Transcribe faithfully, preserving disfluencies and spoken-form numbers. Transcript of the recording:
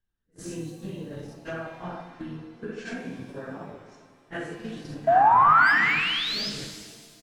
It seems to me that there ought to be good training for adults as a teaching